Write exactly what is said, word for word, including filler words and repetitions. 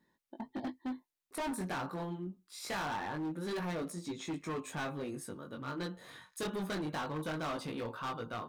这样子打工下来啊，你不是还有自己去做 traveling 什么的吗？那这部分你打工赚到的钱有 cover 到